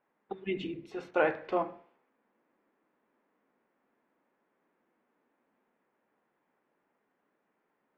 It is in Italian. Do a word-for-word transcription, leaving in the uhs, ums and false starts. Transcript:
Amicizia, stretto.